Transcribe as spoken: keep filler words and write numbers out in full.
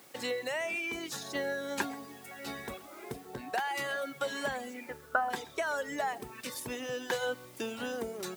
And I am blinded by your light. It's fill up the room.